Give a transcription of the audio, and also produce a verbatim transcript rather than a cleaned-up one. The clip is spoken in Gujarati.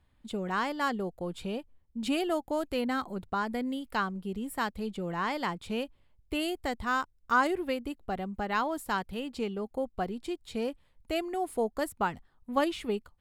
જોડાયેલા લોકો છે, જે લોકો તેના ઉત્પાદનની કામગીરી સાથે જોડાયેલા છે તે તથા આયુર્વેદિક પરંપરાઓ સાથે જે લોકો પરિચિત છે તેમનું ફોકસ પણ વૈશ્વિક